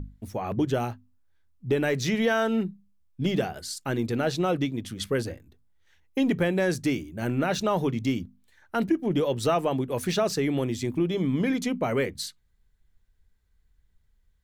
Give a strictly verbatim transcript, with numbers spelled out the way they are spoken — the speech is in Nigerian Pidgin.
For Abuja, the Nigerian leaders and international dignitaries present, Independence Day na national holiday, and people dey observe am with official ceremonies including military parades.